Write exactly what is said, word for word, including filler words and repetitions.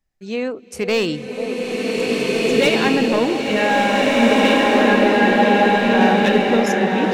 You today. Today I'm at home uh, in the Cape. Um, I live close to the beach.